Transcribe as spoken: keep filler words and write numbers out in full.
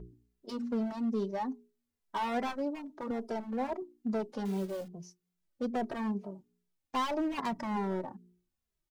y fui mendiga, ahora vivo en puro temblor de que me dejes. Y te pregunto, pálida a cada hora,